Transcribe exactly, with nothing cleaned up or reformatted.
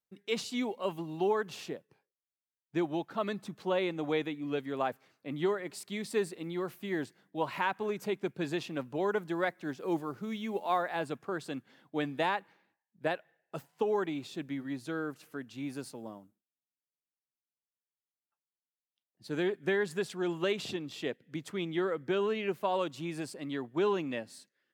an issue of lordship that will come into play in the way that you live your life. And your excuses and your fears will happily take the position of board of directors over who you are as a person, when that, that authority should be reserved for Jesus alone. So there, there's this relationship between your ability to follow Jesus and your willingness